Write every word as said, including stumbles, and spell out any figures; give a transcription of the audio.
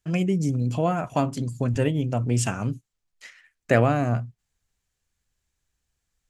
ไม่ได้ยิงเพราะว่าความจริงควรจะได้ยิงตอนปีสามแต่ว่า